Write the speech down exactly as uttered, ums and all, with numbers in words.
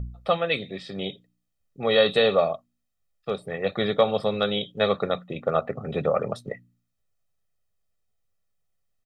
玉ねぎと一緒にもう焼いちゃえば、そうですね。焼く時間もそんなに長くなくていいかなって感じではありますね。